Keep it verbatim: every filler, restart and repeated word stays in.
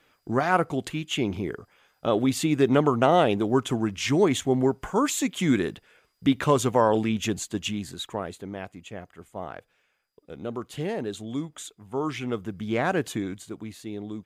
Radical teaching here. Uh, we see that number nine, that we're to rejoice when we're persecuted because of our allegiance to Jesus Christ in Matthew chapter five. Uh, number ten is Luke's version of the Beatitudes that we see in Luke